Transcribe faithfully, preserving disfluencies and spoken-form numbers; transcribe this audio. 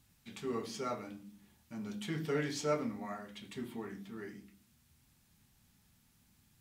to two oh seven and the two thirty-seven wire to two forty-three.